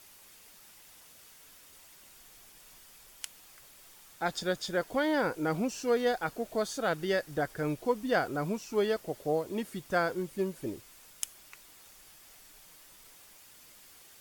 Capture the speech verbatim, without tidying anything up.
Akyerɛkyerɛ kwan a n'ahosuo yɛ akokɔ sradeɛ da kanko bi a n'ahosuo yɛ kɔkɔɔ ne fitaa mfimfini.